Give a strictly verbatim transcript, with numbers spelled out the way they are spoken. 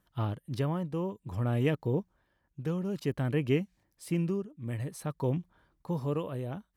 ᱟᱨ ᱡᱟᱣᱟᱭ ᱫᱚ ᱜᱷᱚᱲᱟᱭᱮᱭᱟ ᱠᱚ ᱫᱟᱹᱣᱲᱟᱹ ᱪᱮᱛᱟᱱ ᱨᱮᱜᱮ ᱥᱤᱸᱫᱩᱨ ᱢᱮᱲᱦᱮᱫ ᱥᱟᱠᱚᱢ ᱠᱚ ᱦᱚᱨᱚᱜ ᱟᱭᱟ ᱾